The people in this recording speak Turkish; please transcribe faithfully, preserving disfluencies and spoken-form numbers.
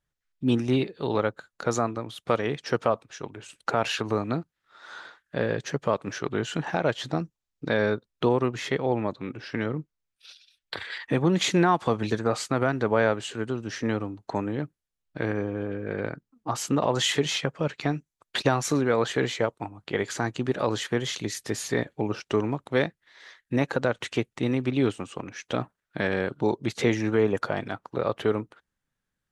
milli olarak kazandığımız parayı çöpe atmış oluyorsun. Karşılığını e, çöpe atmış oluyorsun. Her açıdan e, doğru bir şey olmadığını düşünüyorum. E, bunun için ne yapabiliriz? Aslında ben de bayağı bir süredir düşünüyorum bu konuyu. E, aslında alışveriş yaparken plansız bir alışveriş yapmamak gerek. Sanki bir alışveriş listesi oluşturmak ve ne kadar tükettiğini biliyorsun sonuçta. E, bu bir tecrübeyle kaynaklı. Atıyorum